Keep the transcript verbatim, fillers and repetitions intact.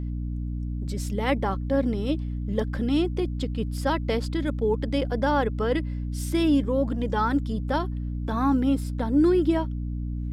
जिसलै डाक्टर ने लक्खनें ते चकित्सा टैस्ट रपोर्ट दे अधार पर स्हेई रोग निदान कीता तां में सटन्न होई गेआ।